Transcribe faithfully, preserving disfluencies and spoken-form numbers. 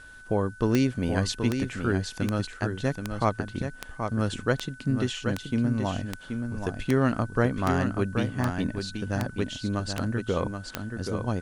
For believe me, I speak the truth, the most abject poverty, the most wretched condition of human life, with a pure and upright mind would be happiness to that which you must undergo as the wife